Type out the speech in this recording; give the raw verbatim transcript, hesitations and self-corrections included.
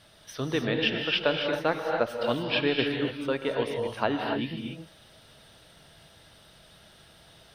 Gesunde Menschenverstand gesagt, dass tonnenschwere Flugzeuge aus Metall fliegen?